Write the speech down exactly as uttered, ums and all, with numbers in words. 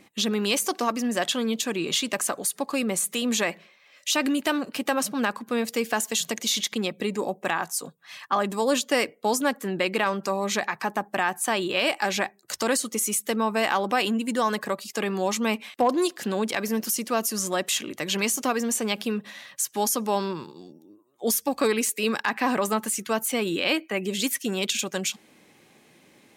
Že my miesto toho, aby sme začali niečo riešiť, tak sa uspokojíme s tým, že však my tam, keď tam aspoň nakupujeme v tej fast fashion, tak tie šičky neprídu o prácu. Ale je dôležité poznať ten background toho, že aká tá práca je a že ktoré sú tie systémové alebo aj individuálne kroky, ktoré môžeme podniknúť, aby sme tú situáciu zlepšili. Takže miesto toho, aby sme sa nejakým spôsobom uspokojili s tým, aká hrozná tá situácia je, tak je vždycky niečo, čo ten človek